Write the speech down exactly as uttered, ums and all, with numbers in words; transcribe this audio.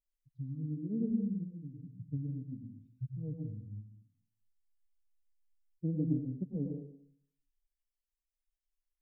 그런데